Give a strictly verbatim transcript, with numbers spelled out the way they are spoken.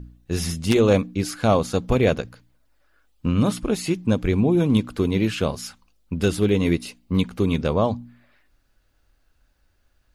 «Сделаем из хаоса порядок». Но спросить напрямую никто не решался. Дозволения ведь никто не давал.